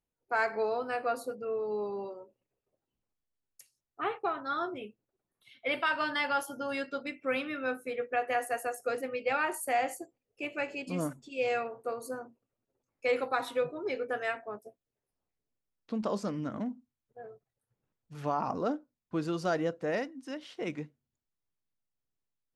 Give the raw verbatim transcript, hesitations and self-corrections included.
Pagou o negócio do. Ai, qual o nome? Ele pagou o negócio do YouTube Premium, meu filho, para ter acesso às coisas, me deu acesso. Quem foi que disse Ah, que eu tô usando? Que ele compartilhou comigo também a conta. tu não tá usando, não? Não. Vala, pois eu usaria até dizer chega.